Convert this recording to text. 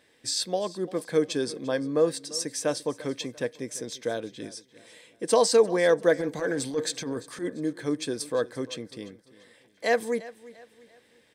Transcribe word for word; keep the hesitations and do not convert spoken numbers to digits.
Small group of coaches, my most successful coaching techniques and strategies. It's also where Bregman Partners looks to recruit new coaches for our coaching team. Every